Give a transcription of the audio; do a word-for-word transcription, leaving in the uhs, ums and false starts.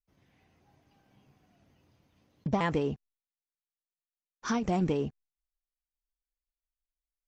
Bambi. Hi Bambi.